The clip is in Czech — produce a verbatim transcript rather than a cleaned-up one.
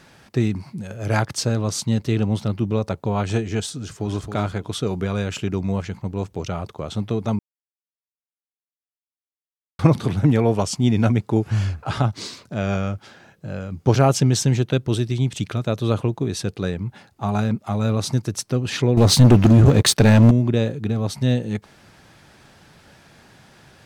ty reakce vlastně těch demonstrantů byla taková, že, že v fouzovkách jako se objali a šli domů a všechno bylo v pořádku. Já jsem to tam ono tohle mělo vlastní dynamiku a e, pořád si myslím, že to je pozitivní příklad, já to za chvilku vysvětlím, ale, ale vlastně teď to šlo vlastně do druhého extrému, kde, kde vlastně jak